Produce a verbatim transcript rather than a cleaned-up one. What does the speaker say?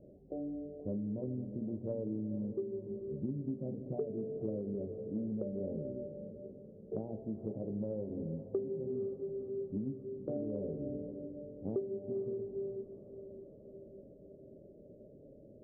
Con monti lucerni, vindicar cari florias una nuova, pacice harmonii, victorioi,